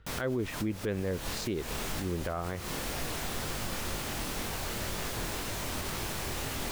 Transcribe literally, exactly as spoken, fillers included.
I wish we'd been there to see it, you and I.